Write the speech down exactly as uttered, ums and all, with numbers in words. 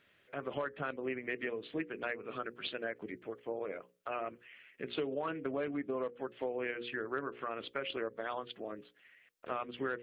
I have a hard time believing they'd be able to sleep at night with a one hundred percent equity portfolio. Um, and so one, the way we build our portfolios here at Riverfront, especially our balanced ones, um, is where if